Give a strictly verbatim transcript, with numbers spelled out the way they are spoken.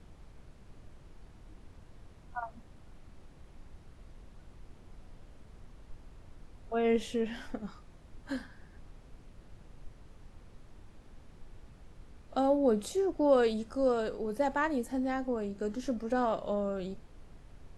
我也是。呃，我去过一个，我在巴黎参加过一个，就是不知道，呃，